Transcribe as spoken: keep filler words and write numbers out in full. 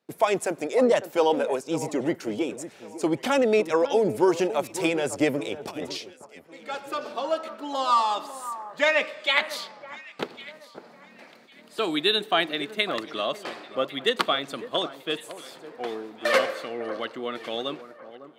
find something in that film that was easy to recreate. So we kind of made our own version of Thanos giving a punch. We got some Hulk gloves. Janik, catch! So we didn't find any Thanos gloves, but we did find some Hulk fists, or gloves, or what you want to call them.